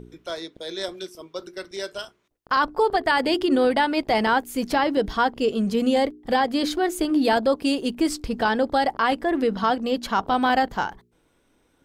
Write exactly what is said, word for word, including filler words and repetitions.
ये पहले हमने संबद्ध कर दिया था। आपको बता दें कि नोएडा में तैनात सिंचाई विभाग के इंजीनियर राजेश्वर सिंह यादव के इक्कीस ठिकानों पर आयकर विभाग ने छापा मारा था।